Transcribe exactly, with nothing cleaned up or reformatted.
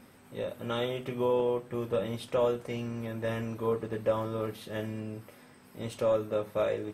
Yeah, now I need to go to the install thing and then go to the downloads and install the file.